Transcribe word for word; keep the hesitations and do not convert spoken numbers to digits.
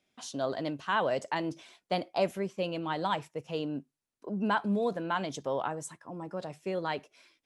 professional and empowered. And then everything in my life became ma- more than manageable. I was like, oh my God, I feel like